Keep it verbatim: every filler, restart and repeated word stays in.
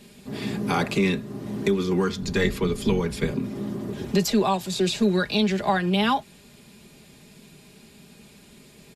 I can't, it was the worst day for the Floyd family. The two officers who were injured are now